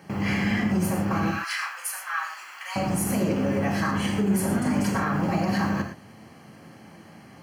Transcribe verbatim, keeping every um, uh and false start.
มีสปาค่ะเป็นสปาแรกพิเศษเลยนะคะคุณสนใจสปาไหมคะ